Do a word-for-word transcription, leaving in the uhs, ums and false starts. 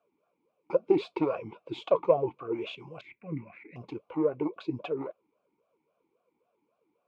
At this time, the Stockholm operation was spun off into Paradox Interactive.